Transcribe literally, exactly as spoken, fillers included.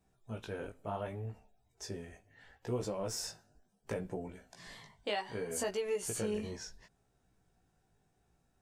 måtte øh, bare ringe til, det var så også Dan Bolig. Ja, øh, så det vil sige,